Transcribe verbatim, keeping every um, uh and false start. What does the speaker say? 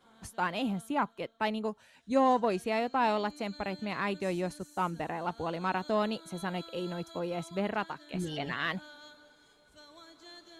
vastaan. Eihän siakke, tai niinku, joo, voi siellä jotain olla tsemppareita, meidän äiti on juossut Tampereella puolimaratoni, se sanoi, että ei noit voi edes verrata keskenään. Niin.